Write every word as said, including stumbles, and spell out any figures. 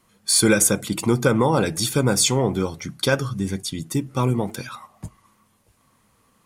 Cela s'applique notamment à la diffamation en dehors du cadre des activités parlementaires.